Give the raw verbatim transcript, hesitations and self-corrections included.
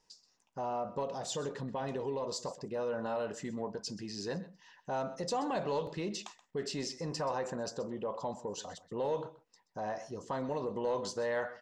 Uh, but I sort of combined a whole lot of stuff together and added a few more bits and pieces in. Um, it's on my blog page, which is intel dash s w dot com forward slash blog. Uh, you'll find one of the blogs there.